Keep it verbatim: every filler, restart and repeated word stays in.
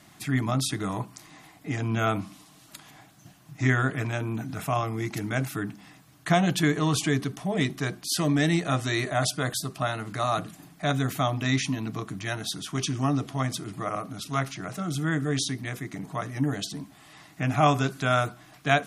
three months ago in um, here, and then the following week in Medford, kind of to illustrate the point that so many of the aspects of the plan of God have their foundation in the book of Genesis, which is one of the points that was brought out in this lecture. I thought it was very, very significant, quite interesting, and how that uh, that